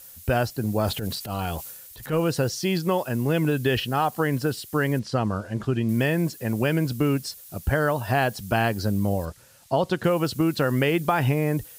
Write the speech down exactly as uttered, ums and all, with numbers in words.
best in Western style. Tecovas has seasonal and limited edition offerings this spring and summer, including men's and women's boots, apparel, hats, bags, and more. All Tecovas boots are made by hand,